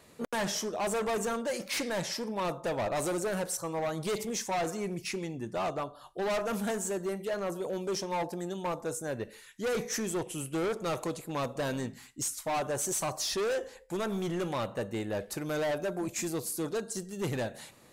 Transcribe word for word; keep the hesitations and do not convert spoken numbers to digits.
məşhur, Azərbaycanda iki məşhur maddə var. Azərbaycan həbsxanalarının yetmiş faizi iyirmi iki mindir da adam. Onlardan mən sizə deyim ki, ən az on beş on altı minin maddəsi nədir? Ya iki yüz otuz dörd narkotik maddənin istifadəsi, satışı, buna milli maddə deyirlər. Türmələrdə bu iki yüz otuz dördə ciddi deyirəm.